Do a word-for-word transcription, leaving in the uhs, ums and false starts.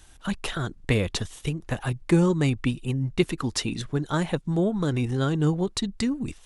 I can't bear to think that a girl may be in difficulties when I have more money than I know what to do with.